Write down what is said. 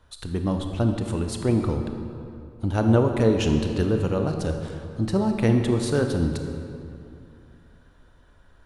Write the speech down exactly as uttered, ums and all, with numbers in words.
was to be most plentifully sprinkled, and had no occasion to deliver a letter until I came to a certain